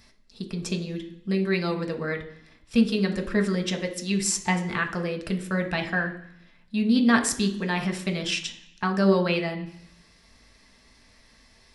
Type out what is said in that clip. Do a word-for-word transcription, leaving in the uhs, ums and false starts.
he continued, lingering over the word, thinking of the privilege of its use as an accolade conferred by her. You need not speak when I have finished. I'll go away then.